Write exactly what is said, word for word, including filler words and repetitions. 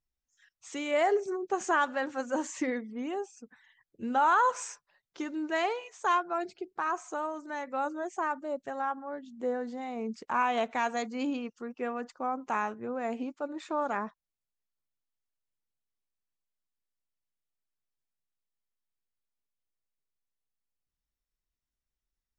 Se eles não estão sabendo fazer o serviço, nós que nem sabe onde que passou os negócios, vai saber, pelo amor de Deus, gente. Ai, a casa é de rir, porque eu vou te contar, viu? É rir pra não chorar.